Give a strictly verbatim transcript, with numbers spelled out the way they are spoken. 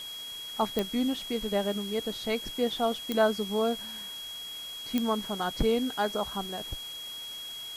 Auf der Bühne spielte der renommierte Shakespeare-Schauspieler sowohl Timon von Athen als auch Hamlet.